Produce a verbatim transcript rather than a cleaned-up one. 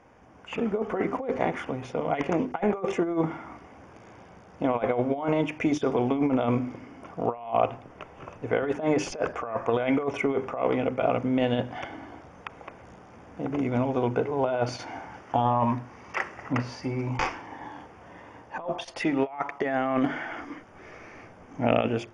Should go pretty quick actually. So I can I can go through, you know, like a one inch piece of aluminum rod. If everything is set properly, I can go through it probably in about a minute, maybe even a little bit less. Um, let's see. Helps to lock down. Uh, just